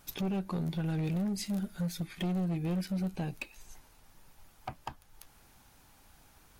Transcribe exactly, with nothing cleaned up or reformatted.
La postura contra la violencia ha sufrido diversos ataques.